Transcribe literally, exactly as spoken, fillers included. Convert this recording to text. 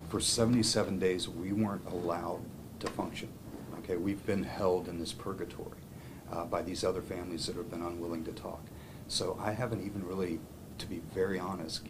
For seventy-seven days, we weren't allowed to function. Okay, we've been held in this purgatory uh, by these other families that have been unwilling to talk. So I haven't even really, to be very honest,